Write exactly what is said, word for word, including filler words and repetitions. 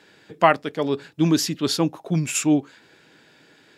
parte daquela, de uma situação que começou